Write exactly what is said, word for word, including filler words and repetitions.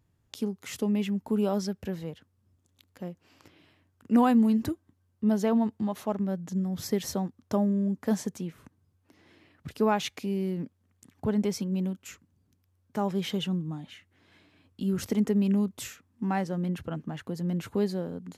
aquilo que estou mesmo curiosa para ver. Okay? Não é muito, mas é uma, uma forma de não ser tão, tão cansativo. Porque eu acho que quarenta e cinco minutos talvez sejam demais. E os trinta minutos, mais ou menos, pronto, mais coisa, menos coisa,